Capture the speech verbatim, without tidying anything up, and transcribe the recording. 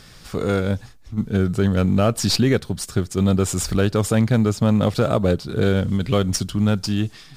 äh, äh, sagen wir, Nazi-Schlägertrupps trifft, sondern dass es vielleicht auch sein kann, dass man auf der Arbeit äh, mit Leuten zu tun hat, die